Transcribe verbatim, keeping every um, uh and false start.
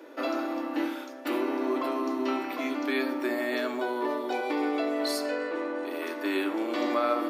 Tudo que perdemos perdeu uma